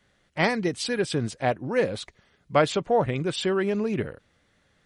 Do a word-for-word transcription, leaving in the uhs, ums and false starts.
and its citizens at risk by supporting the Syrian leader.